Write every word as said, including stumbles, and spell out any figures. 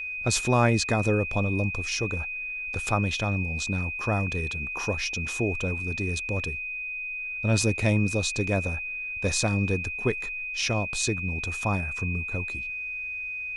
As flies gather upon a lump of sugar, the famished animals now crowded and crushed and fought over the deer's body. And as they came thus together, there sounded the quick, sharp signal to fire from Mukoki.